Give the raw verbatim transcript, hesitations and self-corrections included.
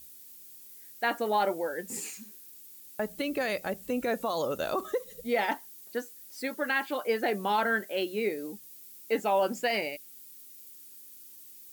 That's a lot of words. I think I, I think I follow, though. Yeah. Just Supernatural is a modern A U, is all I'm saying.